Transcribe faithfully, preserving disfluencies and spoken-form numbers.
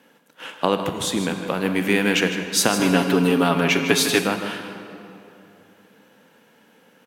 Ale prosíme, Pane, my vieme, že sami na to nemáme, že bez Teba